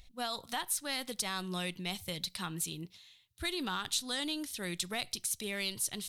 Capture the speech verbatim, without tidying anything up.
Well, that's where the download method comes in. Pretty much learning through direct experience and